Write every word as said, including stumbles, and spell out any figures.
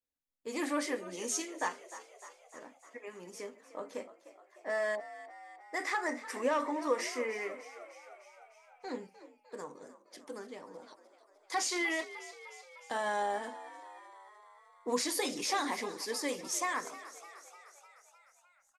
也就是说是明星吧，对吧？知名明星。OK， 呃，那他的主要工作是，嗯，不能问，就不能这样问哈。他是呃五十岁以上还是五十岁以下呢？